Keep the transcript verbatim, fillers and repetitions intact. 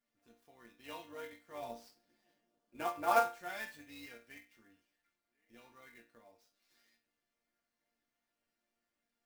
For you. The old rugged cross. Not, not a tragedy, a victory. The old rugged cross.